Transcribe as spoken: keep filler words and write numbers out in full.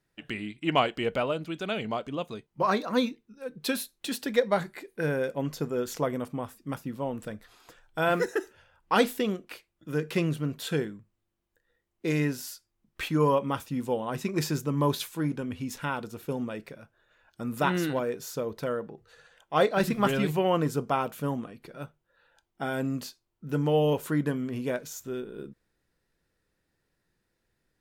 Be he might be a bellend. We don't know. He might be lovely. But I, I just just to get back uh, onto the slagging off Matthew, Matthew Vaughn thing. Um, I think that Kingsman two is pure Matthew Vaughn. I think this is the most freedom he's had as a filmmaker, and that's mm. why it's so terrible. I, I think Matthew really? Vaughn is a bad filmmaker, and the more freedom he gets, the